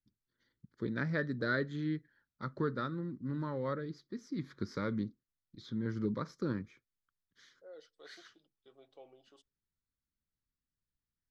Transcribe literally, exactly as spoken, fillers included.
Foi, na realidade, acordar num- numa hora específica, sabe? Isso me ajudou bastante. É, acho que faz sentido, porque eventualmente eu